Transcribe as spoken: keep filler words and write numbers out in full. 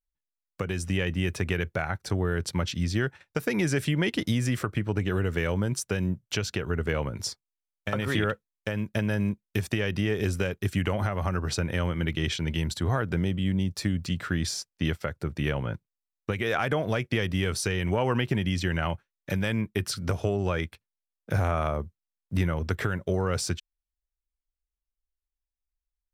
But is the idea to get it back to where it's much easier? The thing is, if you make it easy for people to get rid of ailments, then just get rid of ailments. And Agreed. if you're and and then if the idea is that if you don't have one hundred percent ailment mitigation, the game's too hard, then maybe you need to decrease the effect of the ailment. Like, I don't like the idea of saying, well, we're making it easier now, and then it's the whole like, uh, you know, the current aura situation.